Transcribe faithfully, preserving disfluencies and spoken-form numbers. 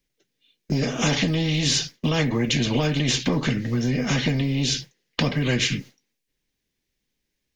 The Acehnese language is widely spoken with the Acehnese population.